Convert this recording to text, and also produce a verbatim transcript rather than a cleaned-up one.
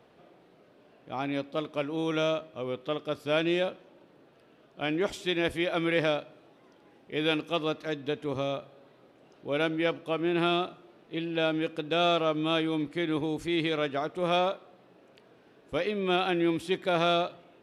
يعني الطلقة الأولى أو الطلقة الثانية، أن يحسن في أمرها إذا انقضت عدتها ولم يبق منها إلا مقدار ما يمكنه فيه رجعتها، فإما أن يمسكها